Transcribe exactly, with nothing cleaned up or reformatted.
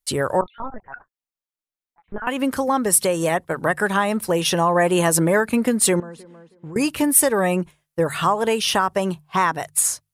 year, or Hanukkah. It's not even Columbus Day yet, but record high inflation already has American consumers reconsidering their holiday shopping habits.